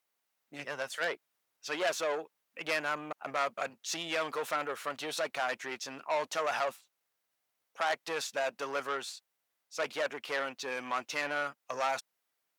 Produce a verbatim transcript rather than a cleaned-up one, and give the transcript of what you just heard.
Yeah, that's right. So yeah, so again, I'm I'm a, a C E O and co-founder of Frontier Psychiatry. It's an all telehealth practice that delivers psychiatric care into Montana, Alaska.